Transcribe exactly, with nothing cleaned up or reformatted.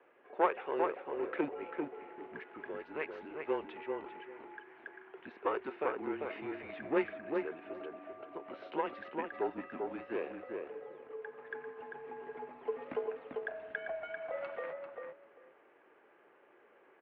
Quite high up on the Kootenai, which provides an excellent vantage point. Despite the fact we're only a few feet away from this elephant, not the slightest bit bothered that we're there.